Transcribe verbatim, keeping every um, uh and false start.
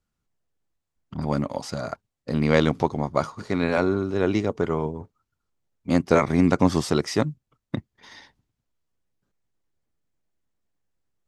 Bueno, o sea, el nivel es un poco más bajo en general de la liga, pero mientras rinda con su selección.